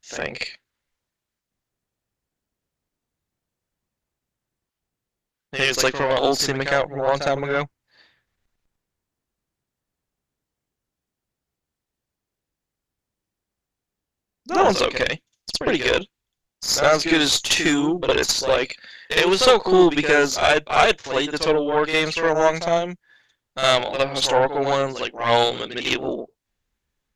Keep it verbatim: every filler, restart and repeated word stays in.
think. Maybe it's like from an old sim account from a long time ago. That one's okay. It's pretty good. It's not as good as two, but it's like, it was so cool because I I had played the Total War games for a long time. Um, all the historical ones like Rome and medieval